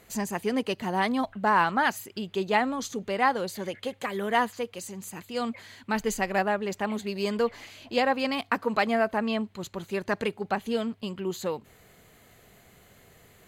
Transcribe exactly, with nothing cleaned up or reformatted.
sensación de que cada año va a más y que ya hemos superado eso de qué calor hace, qué sensación más desagradable estamos viviendo, y ahora viene acompañada también pues por cierta preocupación, incluso